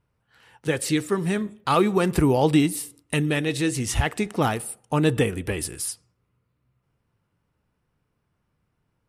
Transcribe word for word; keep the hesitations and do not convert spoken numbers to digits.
Let's hear from him how he went through all this and manages his hectic life on a daily basis.